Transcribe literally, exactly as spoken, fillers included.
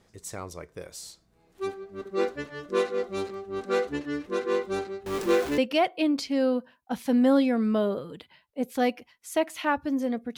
it sounds like this. They get into a familiar mode. It's like sex happens in a particular